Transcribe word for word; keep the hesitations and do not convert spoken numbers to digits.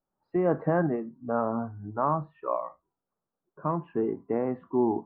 She attended the North Shore Country Day School.